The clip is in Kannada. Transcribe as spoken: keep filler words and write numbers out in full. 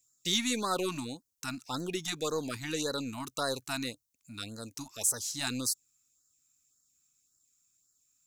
ಟಿವಿ ಮಾರೋನು ತನ್ನ ಅಂಗಡಿಗೆ ಬರೋ ಮಹಿಳೆಯರನ್ನು ನೋಡ್ತಾ ಇರ್ತಾನೆ. ನಂಗಂತೂ ಅಸಹ್ಯ ಅನ್ನಿಸ್ತು.